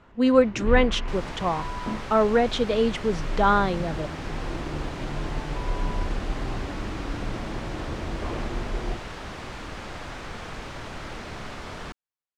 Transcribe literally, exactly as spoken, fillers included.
We were drenched with talk. Our wretched age was dying of it.